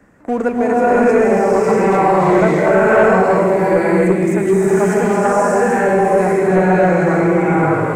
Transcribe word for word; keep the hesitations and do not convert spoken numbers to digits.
കൂടുതൽ പേരെ